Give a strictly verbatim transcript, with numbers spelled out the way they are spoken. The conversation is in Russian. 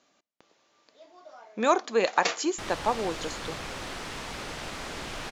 мертвые артиста по возрасту